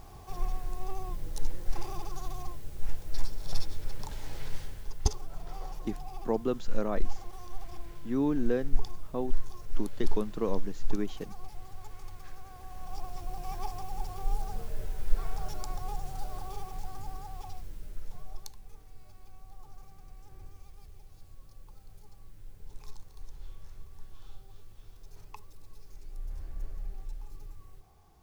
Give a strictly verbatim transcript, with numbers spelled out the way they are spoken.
If problems arise, you learn how to take control of the situation.